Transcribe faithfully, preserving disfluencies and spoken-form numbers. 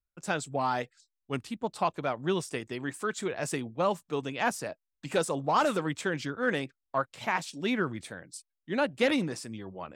sometimes why when people talk about real estate, they refer to it as a wealth building asset because a lot of the returns you're earning are cash later returns. You're not getting this in year one.